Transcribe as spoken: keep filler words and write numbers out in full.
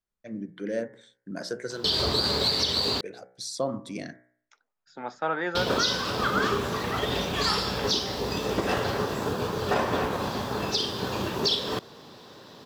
من الدولاب، المقاسات لازم تتاخد بالح بالسنتي يعني. بس مسطرة ليزر؟